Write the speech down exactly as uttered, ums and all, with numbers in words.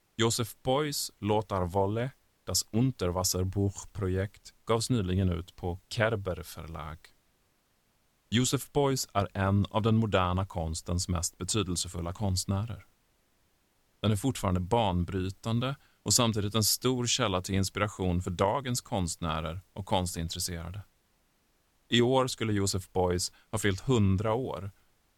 Joseph Beuys Låtarwolle, das Unterwasserbuch-projekt, gavs nyligen ut på Kerber förlag. Joseph Beuys är en av den moderna konstens mest betydelsefulla konstnärer. Den är fortfarande banbrytande och samtidigt en stor källa till inspiration för dagens konstnärer och konstintresserade. I år skulle Joseph Beuys ha fyllt hundra år